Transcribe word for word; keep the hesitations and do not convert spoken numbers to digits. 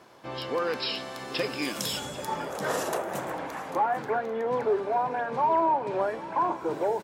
It's where it's taking us. By bringing you the one and only possible